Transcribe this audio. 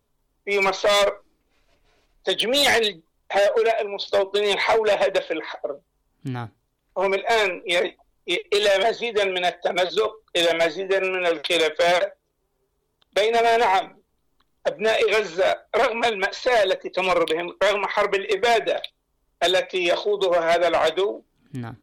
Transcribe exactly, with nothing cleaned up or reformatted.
في مسار تجميع هؤلاء المستوطنين حول هدف الحرب. نعم. هم الآن ي... إلى مزيدا من التمزق، إلى مزيدا من الخلافات، بينما نعم أبناء غزة رغم المأساة التي تمر بهم، رغم حرب الإبادة التي يخوضها هذا العدو، نعم.